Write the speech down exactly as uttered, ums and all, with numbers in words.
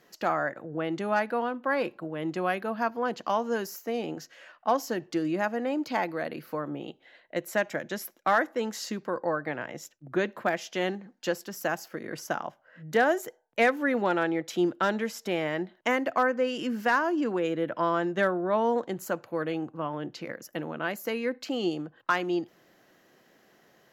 start? When do I go on break? When do I go have lunch? All those things. Also, do you have a name tag ready for me, et cetera? Just, are things super organized? Good question. Just assess for yourself. Does everyone on your team understand, and are they evaluated on their role in supporting volunteers? And when I say your team, I mean